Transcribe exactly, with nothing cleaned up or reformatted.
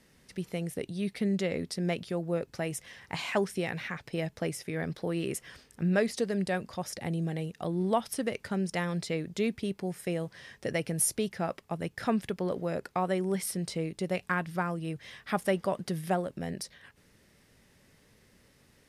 to be things that you can do to make your workplace a healthier and happier place for your employees. And most of them don't cost any money. A lot of it comes down to, do people feel that they can speak up? Are they comfortable at work? Are they listened to? Do they add value? Have they got development?